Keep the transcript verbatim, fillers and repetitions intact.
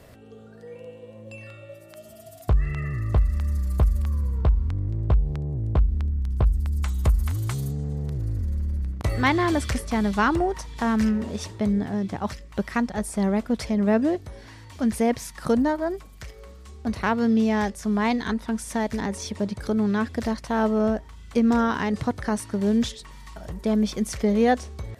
Mein Name ist Christiane Warmuth. Ähm, ich bin äh, der, auch bekannt als der Rakuten Rebel und selbst Gründerin und habe mir zu meinen Anfangszeiten, als ich über die Gründung nachgedacht habe, immer einen Podcast gewünscht, der mich inspiriert